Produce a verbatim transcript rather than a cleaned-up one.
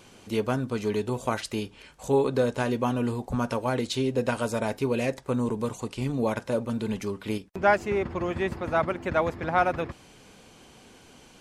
دیوبند په جوړېدو خوښ دي، خو د طالبانو له حکومته غواړي چې د دغه زراعتي ولایت په نورو برخو کې هم ورته بندونه جوړ کړي. داسې پروژې چې په زابل کې دا اوس فلحاله د